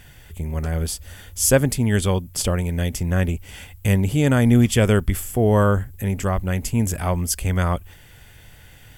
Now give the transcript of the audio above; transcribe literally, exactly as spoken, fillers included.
When I was seventeen years old, starting in nineteen ninety, and he and I knew each other before any Drop nineteens albums came out.